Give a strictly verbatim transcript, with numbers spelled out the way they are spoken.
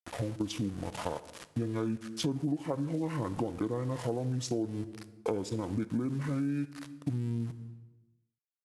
ห้องประชุมอะค่ะยังไงเชิญคุณลูกค้าที่ห้องอาหารก่อนก็ได้นะคะเรามีโซนเอ่อสนามเด็กเล่นให้คุณ